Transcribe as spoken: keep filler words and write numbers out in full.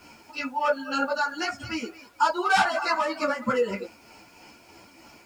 कि वो नर्मदा लिफ्ट भी अधूरा रह के वहीं के वहीं पड़े रह गए।